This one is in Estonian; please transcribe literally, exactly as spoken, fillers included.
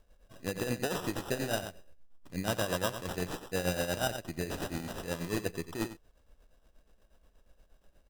ja teen posti siis selle nädala vastasest rääkides, siis üridatakse